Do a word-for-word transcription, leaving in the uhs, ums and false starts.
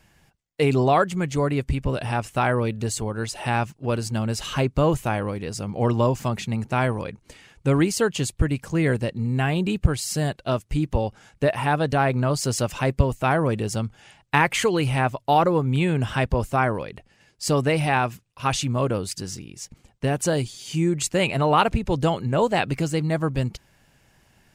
A large majority of people that have thyroid disorders have what is known as hypothyroidism or low-functioning thyroid. The research is pretty clear that ninety percent of people that have a diagnosis of hypothyroidism actually have autoimmune hypothyroid. So they have Hashimoto's disease. That's a huge thing. And a lot of people don't know that because they've never been